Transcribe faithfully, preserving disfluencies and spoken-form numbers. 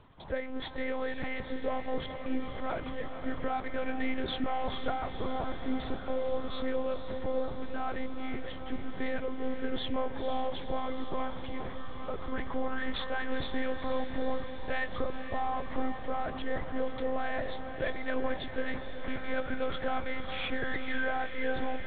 Stainless steel enhances almost any project. You're probably going to need a small stop or a piece of foil to seal up the fork when not in use to prevent a little bit of smoke loss while you're barbecuing. A three-quarter inch stainless steel blow fork, that's a bomb-proof project built to last. Let me know what you think. Keep me up in those comments, share your ideas on